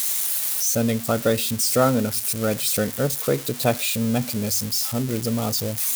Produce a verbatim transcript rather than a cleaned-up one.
Sending vibrations strong enough to register in earthquake detection mechanisms hundreds of miles away.